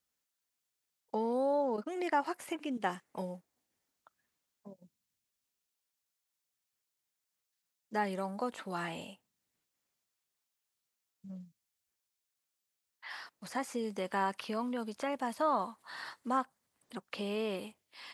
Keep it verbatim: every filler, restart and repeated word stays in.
어 흥미가 확 생긴다. 어. 어. 나 이런 거 좋아해. 음. 뭐 사실 내가 기억력이 짧아서 막 이렇게